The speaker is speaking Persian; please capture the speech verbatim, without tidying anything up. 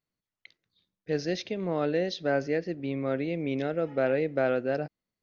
پزشک معالج وضعیت بیماری مینا را برای برادر